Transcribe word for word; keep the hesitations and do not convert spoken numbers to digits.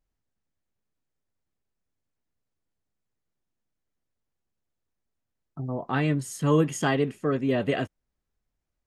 Oh, I am so excited for the uh, the